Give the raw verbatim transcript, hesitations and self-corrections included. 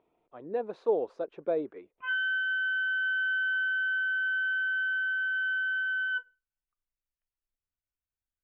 I never saw such a baby.